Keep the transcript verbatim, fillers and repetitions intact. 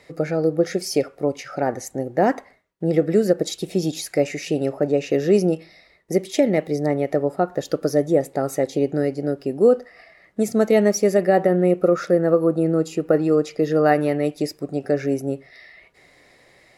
Пожалуй, больше всех прочих радостных дат не люблю за почти физическое ощущение уходящей жизни, за печальное признание того факта, что позади остался очередной одинокий год, несмотря на все загаданные прошлой новогодней ночью под елочкой желания найти спутника жизни.